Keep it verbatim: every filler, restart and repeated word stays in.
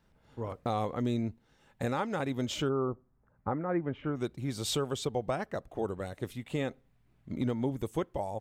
Right. Uh, I mean, and I'm not even sure. I'm not even sure that he's a serviceable backup quarterback if you can't, you know, move the football.